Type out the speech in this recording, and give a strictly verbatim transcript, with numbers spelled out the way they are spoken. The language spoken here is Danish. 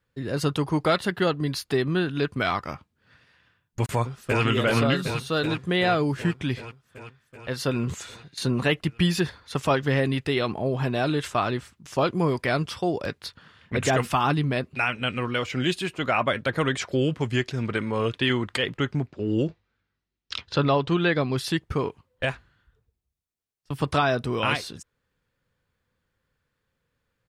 Altså, du kunne godt have gjort min stemme lidt mørkere. Hvorfor? For, altså, vil du være så, altså, så er lidt mere uhyggelig. Altså sådan, sådan en rigtig bisse, så folk vil have en idé om, åh, oh, han er lidt farlig. Folk må jo gerne tro, at, at jeg er en farlig mand. Nej, når, når du laver journalistisk stykke arbejde, der kan du ikke skrue på virkeligheden på den måde. Det er jo et greb, du ikke må bruge. Så når du lægger musik på, ja, så fordrejer du Nej. også...